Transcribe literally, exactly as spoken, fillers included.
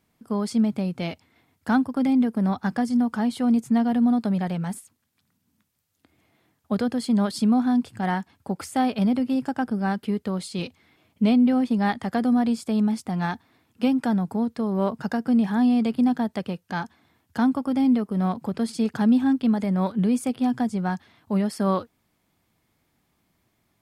を占めていて、韓国電力の赤字の解消につながるものとみられます。おととしの下半期から国際エネルギー価格が急騰し、燃料費が高止まりしていましたが、原価の高騰を価格に反映できなかった結果、韓国電力の今年上半期までの累積赤字はおよそ